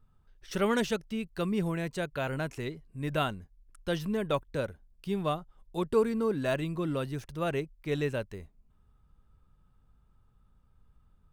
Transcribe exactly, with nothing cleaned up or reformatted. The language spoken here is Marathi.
श्रवणशक्ती कमी होण्याच्या कारणाचे निदान तज्ज्ञ डॉक्टर किंवा ओटोरिनोलॅरिंगोलॉजिस्टद्वारे केले जाते.